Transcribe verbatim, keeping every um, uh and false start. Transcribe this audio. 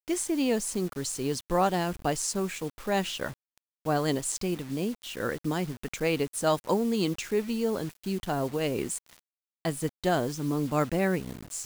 This idiosyncrasy is brought out by social pressure, while in a state of nature it might have betrayed itself only in trivial and futile ways, as it does among barbarians.